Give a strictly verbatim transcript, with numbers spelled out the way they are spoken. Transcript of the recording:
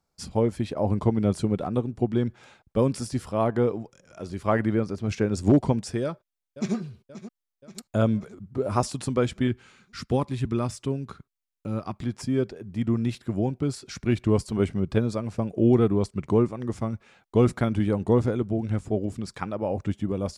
häufig auch in Kombination mit anderen Problemen. Bei uns ist die Frage, also die Frage, die wir uns erstmal stellen, ist, wo kommt es her? Ja, ja, ja. Ähm, hast du zum Beispiel sportliche Belastung äh, appliziert, die du nicht gewohnt bist? Sprich, du hast zum Beispiel mit Tennis angefangen oder du hast mit Golf angefangen. Golf kann natürlich auch einen Golferellenbogen hervorrufen, es kann aber auch durch die Überlastung